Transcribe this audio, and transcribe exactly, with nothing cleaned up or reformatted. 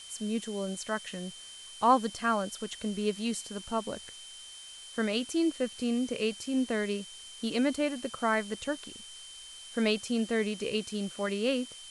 mutual instruction, all the talents which can be of use to the public. From eighteen fifteen to eighteen thirty, he imitated the cry of the turkey. From eighteen thirty to eighteen forty-eight,